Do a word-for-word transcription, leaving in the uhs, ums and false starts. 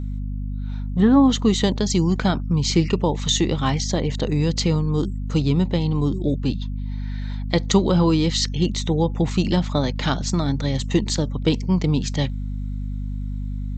Hvidovre skulle i søndags i udkampen i Silkeborg forsøge at rejse sig efter øretæven mod, på hjemmebane mod O B. At to af H I F's helt store profiler, Frederik Carlsen og Andreas Pynt, sad på bænken det meste af